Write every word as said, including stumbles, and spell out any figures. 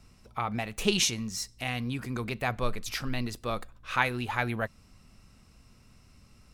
uh, Meditations, and you can go get that book. It's a tremendous book. Highly, highly recommend.